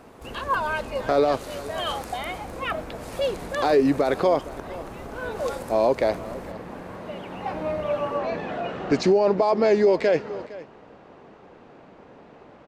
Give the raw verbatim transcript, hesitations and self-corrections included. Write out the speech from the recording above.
Hello. Hey, you by the car? Oh, okay. Did you want about, man? You okay?